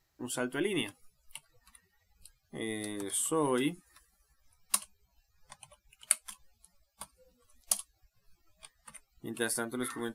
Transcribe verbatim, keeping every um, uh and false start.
un salto de línea. Eh, soy mientras tanto les comento